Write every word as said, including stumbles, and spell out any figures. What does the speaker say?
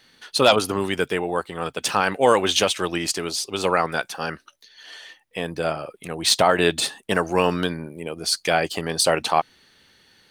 So that was the movie that they were working on at the time, or it was just released. It was it was around that time. And, uh, you know, we started in a room and, you know, this guy came in and started talking.